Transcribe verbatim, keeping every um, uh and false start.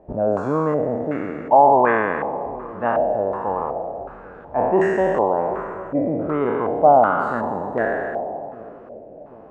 Now zoom in all the way in that whole photo. At this focal length, you can create a profound sense of depth.